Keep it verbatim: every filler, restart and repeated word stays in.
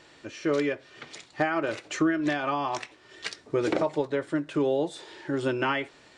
I'll show you how to trim that off with a couple of different tools. Here's a knife.